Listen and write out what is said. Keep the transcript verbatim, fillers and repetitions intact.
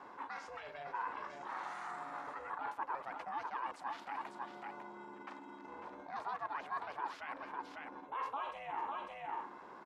Gottverdammte Kirche als Versteck, als Versteck. Ihr solltet euch wirklich was schämen, was schämen. Was wollt ihr? Wollt ihr?